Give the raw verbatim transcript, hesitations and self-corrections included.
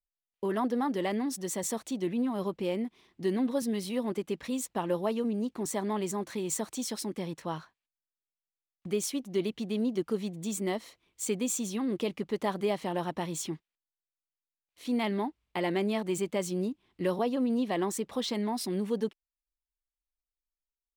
Au lendemain de l'annonce de sa sortie de l'Union européenne, de nombreuses mesures ont été prises par le Royaume-Uni concernant les entrées et sorties sur son territoire. Des suites de l'épidémie de covid dix-neuf, ces décisions ont quelque peu tardé à faire leur apparition. Finalement, à la manière des États-Unis, le Royaume-Uni va lancer prochainement son nouveau document